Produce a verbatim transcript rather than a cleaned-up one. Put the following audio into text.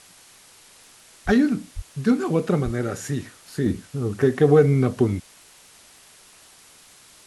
Hay un de una u otra manera, sí, sí, qué qué buen apunte.